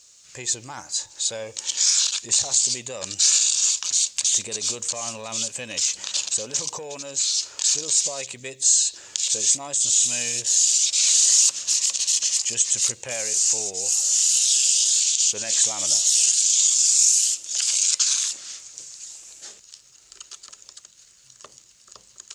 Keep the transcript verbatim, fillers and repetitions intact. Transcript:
piece of mat. So this has to be done to get a good final laminate finish. So little corners, little spiky bits, so it's nice and smooth, just to prepare it for the next laminate.